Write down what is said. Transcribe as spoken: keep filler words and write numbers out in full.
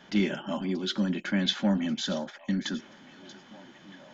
idea how he was going to transform himself into